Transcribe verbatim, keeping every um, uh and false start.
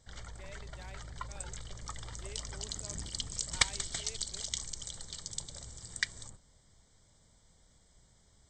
कयल जाइत छल जे ओसभ सी आई एक